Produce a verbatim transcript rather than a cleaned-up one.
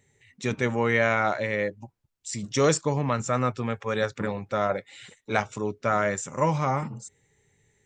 Yo te voy a, eh, bu- si yo escojo manzana, tú me podrías preguntar, ¿la fruta es roja?